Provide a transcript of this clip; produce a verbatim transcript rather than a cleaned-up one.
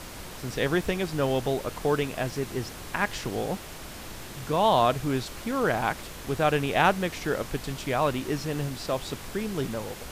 Since everything is knowable according as it is actual, God, who is pure act, without any admixture of potentiality, is in himself supremely knowable.